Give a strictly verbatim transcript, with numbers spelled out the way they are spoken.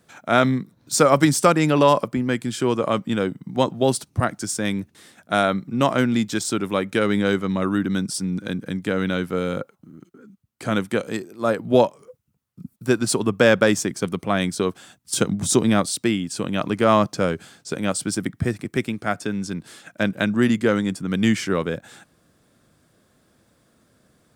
Um, so I've been studying a lot. I've been making sure that I've, you know, whilst practicing, um, not only just sort of like going over my rudiments and, and, and going over kind of go, like what the, the sort of the bare basics of the playing, sort of sorting out speed, sorting out legato, sorting out specific pick, picking patterns, and, and, and really going into the minutiae of it.